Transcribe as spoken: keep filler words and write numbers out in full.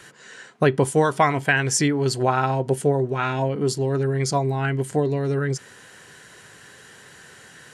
Like before Final Fantasy, it was WoW. Before WoW, it was Lord of the Rings Online. Before Lord of the Rings.